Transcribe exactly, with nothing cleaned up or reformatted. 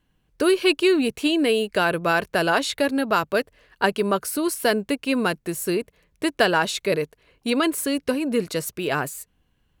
تُہۍ ہیٚکِو یِتھۍ نٔیۍ کارٕبار تلاش کرنہٕ باپتھ اکہِ مخصوٗص صنعتہِ کہِ مدتہٕ سۭتۍ تہِ تلاش کٔرِتھ یِمن سۭتۍ تۄہہِ دلچسپی آسہِ۔